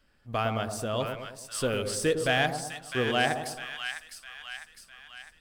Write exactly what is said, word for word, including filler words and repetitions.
by myself. So sit back, relax,